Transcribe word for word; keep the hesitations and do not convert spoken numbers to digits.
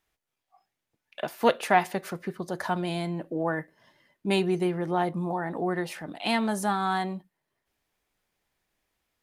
foot traffic for people to come in, or maybe they relied more on orders from Amazon.